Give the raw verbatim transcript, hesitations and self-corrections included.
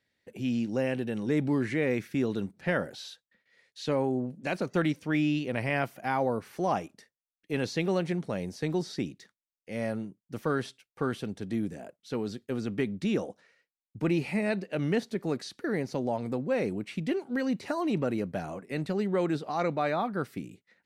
He landed in Le Bourget field in Paris. So that's a thirty-three and a half hour flight in a single engine plane, single seat, and the first person to do that. So it was, it was a big deal. But he had a mystical experience along the way, which he didn't really tell anybody about until he wrote his autobiography.